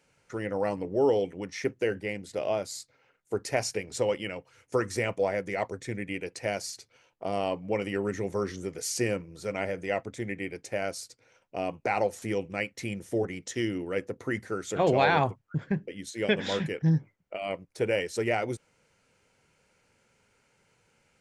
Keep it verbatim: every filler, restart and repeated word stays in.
and around the world would ship their games to us for testing. So, you know, for example, I had the opportunity to test um, one of the original versions of The Sims, and I had the opportunity to test uh, Battlefield nineteen forty-two, right? The precursor oh, to wow. that you see on the market um, today. So yeah, it was